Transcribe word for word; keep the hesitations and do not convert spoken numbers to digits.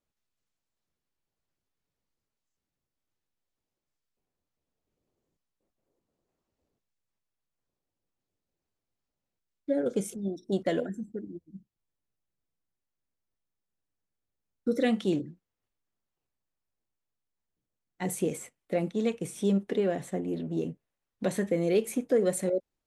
Claro que sí, hijita, lo vas a hacer bien. Tú tranquila, así es, tranquila que siempre va a salir bien. Vas a tener éxito y vas a ver